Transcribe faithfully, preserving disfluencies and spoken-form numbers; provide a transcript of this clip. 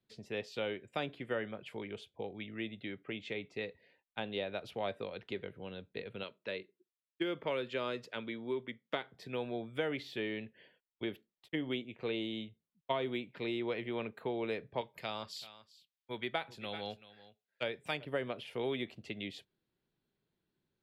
to this. So thank you very much for all your support. We really do appreciate it. And yeah, that's why I thought I'd give everyone a bit of an update. Do apologise, and we will be back to normal very soon with two weekly, bi-weekly, whatever you want to call it, podcasts. We'll be back, we'll to, be normal. back to normal. So thank you very much for all your continued support.